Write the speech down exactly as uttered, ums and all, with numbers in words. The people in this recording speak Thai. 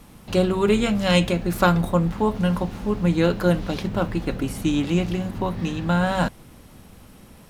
แกรู้ได้ยังไง แกไปฟังคนพวกนั้นเขาพูดมาเยอะเกินไปหรือเปล่า แกอย่าไปซีเรียสเรื่องพวกนี้มาก